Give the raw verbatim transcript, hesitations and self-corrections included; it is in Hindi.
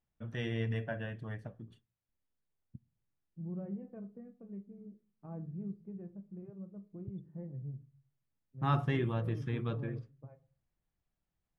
पे देखा जाए तो ऐसा कुछ। बुराइयां करते हैं पर लेकिन आज भी उसके जैसा प्लेयर मतलब कोई है नहीं। हाँ, मेरे सही हिसाब से बात है, अगर सही देखा बात है। जाए भाई।